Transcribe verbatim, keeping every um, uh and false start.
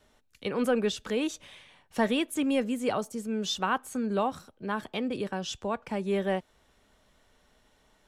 In unserem Gespräch verrät sie mir, wie sie aus diesem schwarzen Loch nach Ende ihrer Sportkarriere